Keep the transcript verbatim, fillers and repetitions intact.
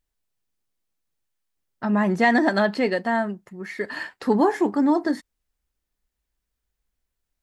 啊妈，你竟然能想到这个，但不是土拨鼠，更多的是